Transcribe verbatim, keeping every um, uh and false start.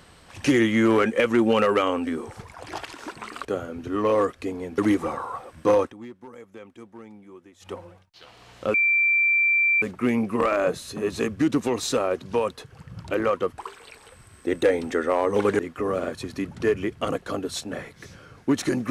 Kill you and everyone around you. Times lurking in the river, but we brave them to bring you this story. Uh, the green grass is a beautiful sight, but a lot of the dangers all over the grass is the deadly anaconda snake, which can